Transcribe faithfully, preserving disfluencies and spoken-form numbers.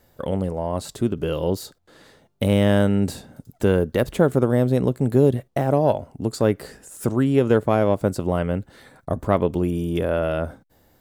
only loss to the Bills. And the depth chart for the Rams ain't looking good at all. Looks like three of their five offensive linemen are probably uh,